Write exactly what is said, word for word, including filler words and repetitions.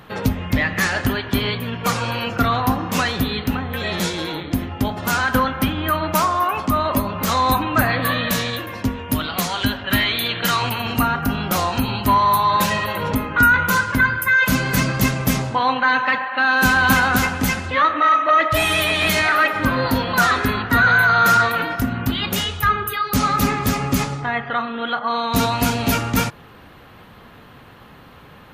Strong nula ong